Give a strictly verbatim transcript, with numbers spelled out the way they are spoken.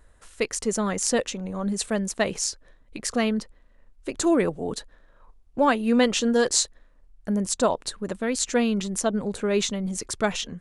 fixed his eyes searchingly on his friend's face, exclaimed, "Victoria Ward? Why, you mentioned that—" and then stopped, with a very strange and sudden alteration in his expression,